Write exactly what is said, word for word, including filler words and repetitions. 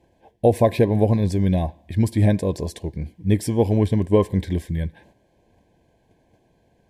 Oh fuck, ich habe am Wochenende ein Seminar. Ich muss die Handouts ausdrucken. Nächste Woche muss ich noch mit Wolfgang telefonieren.